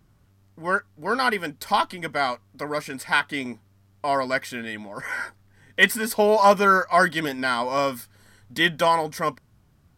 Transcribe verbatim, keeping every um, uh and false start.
we're we're not even talking about the Russians hacking our election anymore. It's this whole other argument now of, did Donald Trump